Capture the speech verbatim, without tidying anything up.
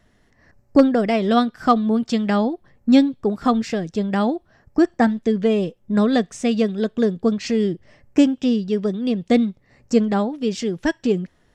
Quân đội Đài Loan không muốn chiến đấu, nhưng cũng không sợ chiến đấu, quyết tâm tự vệ, nỗ lực xây dựng lực lượng quân sự, kiên trì giữ vững niềm tin, chiến đấu vì sự phát triển